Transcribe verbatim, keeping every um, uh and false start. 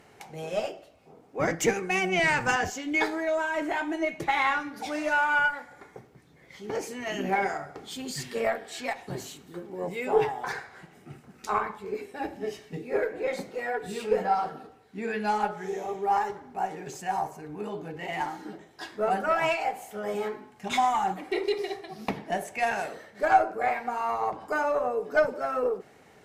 Big? We're too many of us, and you realize how many pounds we are? She's, Listen at her. She's scared shitless we'll you, fall. Aren't you? You're just scared you shitless. And Audrey, you and Audrey are ride by yourself, and we'll go down. Well, but, go ahead, Slim. Come on. Let's go. Go, Grandma. Go, go, go.